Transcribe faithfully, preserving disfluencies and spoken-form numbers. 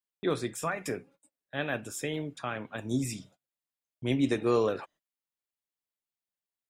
He was excited and at the same time uneasy. Maybe the girl at